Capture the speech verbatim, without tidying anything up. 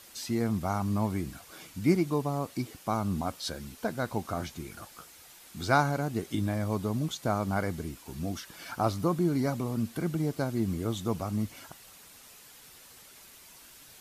Siem vám novinu. Dirigoval ich pán Macen, tak ako každý rok. V záhrade iného domu stál na rebríku muž a zdobil jabloň trblietavými ozdobami